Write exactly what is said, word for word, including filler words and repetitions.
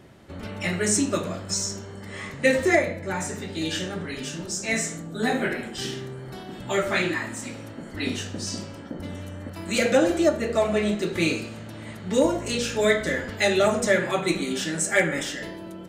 and receivables. The third classification of ratios is leverage or financing ratios. The ability of the company to pay both its short-term and long-term obligations are measured.